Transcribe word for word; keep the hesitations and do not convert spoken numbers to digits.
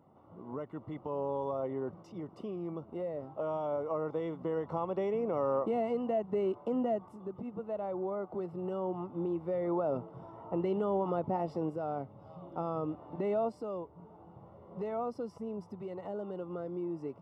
record people, uh, your your team, yeah, uh, are they very accommodating, or? Yeah, in that they, in that the people that I work with know me very well, and they know what my passions are. Um, they also, there also seems to be an element of my music